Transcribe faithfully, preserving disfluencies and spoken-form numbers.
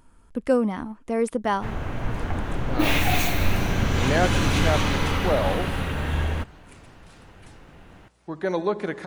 But go now, there is the bell. Now to chapter twelve. We're going to look at a